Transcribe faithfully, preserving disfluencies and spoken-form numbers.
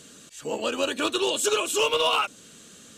저와我々教徒の主の証物は